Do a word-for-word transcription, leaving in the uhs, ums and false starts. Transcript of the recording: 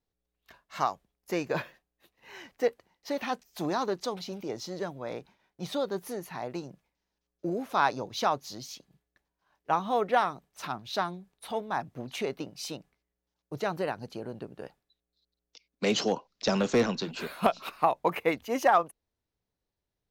好，这个这所以他主要的重心点是认为你所有的制裁令无法有效执行，然后让厂商充满不确定性。我这样这两个结论对不对？没错，讲得非常正确。好 ，OK， 接下来我们